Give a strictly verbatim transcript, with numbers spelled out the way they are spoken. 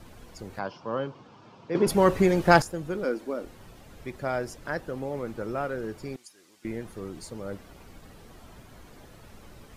some cash for him. Maybe it's more appealing to Aston Villa as well, because at the moment a lot of the teams that would be in for someone like